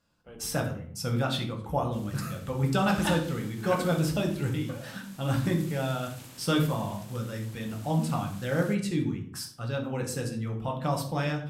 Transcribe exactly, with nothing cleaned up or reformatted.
seven. So we've actually got quite a long way to go. But we've done episode three. We've got to episode three. And I think uh, so far, well, they've been on time. They're every two weeks. I don't know what it says in your podcast player,